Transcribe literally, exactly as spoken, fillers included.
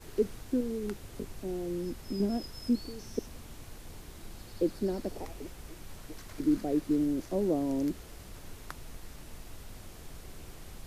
it's still um, not super, it's not the quality to be biking alone.